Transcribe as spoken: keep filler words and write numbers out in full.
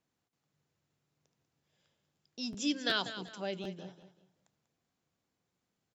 иди нахуй тварина